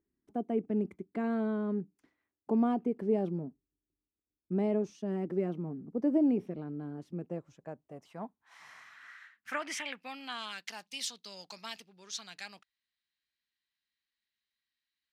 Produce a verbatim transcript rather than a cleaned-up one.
αυτά τα υπενικτικά κομμάτι εκβιασμού. Μέρος εκβιασμών. Οπότε δεν ήθελα να συμμετέχω σε κάτι τέτοιο. Φρόντισα λοιπόν να κρατήσω το κομμάτι που μπορούσα να κάνω